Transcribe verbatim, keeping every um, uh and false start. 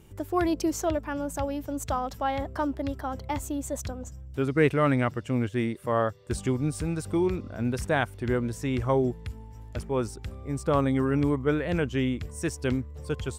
The forty-two solar panels that we've installed by a company called S E Systems. There's a great learning opportunity for the students in the school and the staff to be able to see how, I suppose, installing a renewable energy system such as